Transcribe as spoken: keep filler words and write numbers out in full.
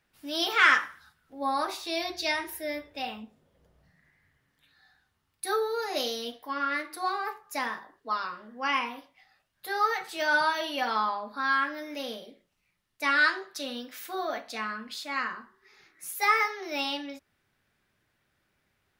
你好，我是郑思典。独立工作者王伟，独就有黄历，当今副长校，森林。